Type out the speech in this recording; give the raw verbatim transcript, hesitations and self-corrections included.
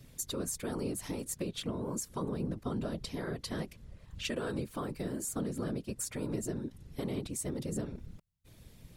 to Australia's hate speech laws following the Bondi terror attack should only focus on Islamic extremism and anti-Semitism.